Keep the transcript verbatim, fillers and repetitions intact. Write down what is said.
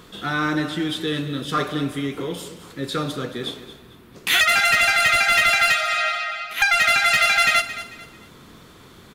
And it's used in cycling vehicles. It sounds like this.